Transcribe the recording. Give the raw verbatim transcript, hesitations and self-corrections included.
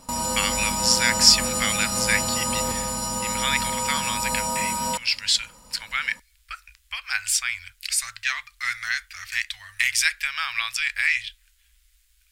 par leurs actions, par leurs acquis, puis ils me rendent inconfortable en disant comme, hey, moi, je veux ça. Tu comprends? Mais pas, pas malsain, là. Ça te garde honnête avec toi. Exactement, en me disant, hey,